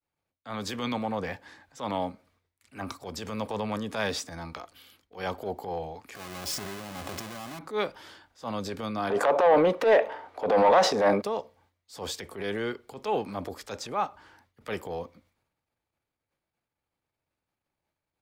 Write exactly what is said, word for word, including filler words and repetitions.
あの自分のもので、その、なんかこう自分の子供に対してなんか親孝行を強要するようなことではなく、その自分の在り方を見て子供が自然とそうしてくれることを、まあ、僕たちはやっぱりこう